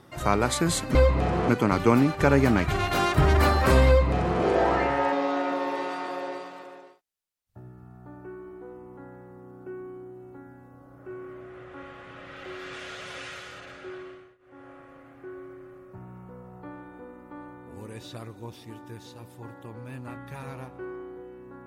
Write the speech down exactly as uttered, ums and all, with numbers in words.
Θάλασσες με τον Αντώνη Καραγιαννάκη. Ωρες αργόσυρτες αφορτωμένα κάρα